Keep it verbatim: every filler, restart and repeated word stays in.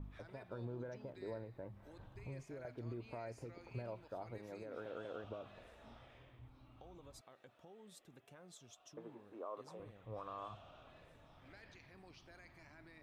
I can't remove it, I can't do anything. I'm gonna see what I can do, probably take metal straw and you'll get rid of it, but all of us are opposed to the cancer's tumor. See all the paint torn off.